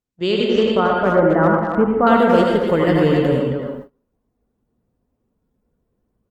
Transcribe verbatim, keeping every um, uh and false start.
வேடிக்கை பார்ப்பதெல்லாம் பிற்பாடு வைத்துக் கொள்ள வேண்டும்.